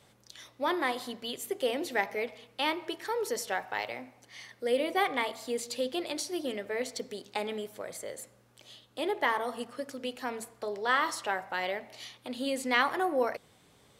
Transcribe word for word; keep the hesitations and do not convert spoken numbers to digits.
One night, he beats the game's record and becomes a starfighter. Later that night, he is taken into the universe to beat enemy forces. In a battle, he quickly becomes the last starfighter, and he is now in a war